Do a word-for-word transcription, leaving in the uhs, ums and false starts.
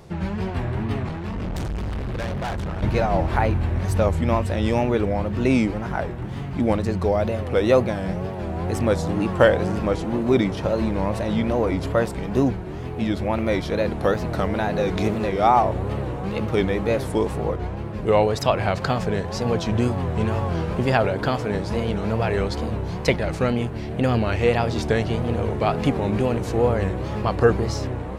It ain't about trying to get all hype and stuff, you know what I'm saying? You don't really want to believe in the hype. You want to just go out there and play your game. As much as we practice, as much as we with each other, you know what I'm saying? You know what each person can do. You just want to make sure that the person coming out there giving their all and putting their best foot forward. We're always taught to have confidence in what you do, you know. If you have that confidence, then, you know, nobody else can take that from you. You know, in my head, I was just thinking, you know, about the people I'm doing it for and my purpose.